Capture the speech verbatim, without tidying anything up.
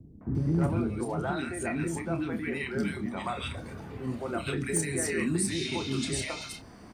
Trabando Volante, la segunda feria de empleo en Dinamarca, con la presencia de dos mil ochocientas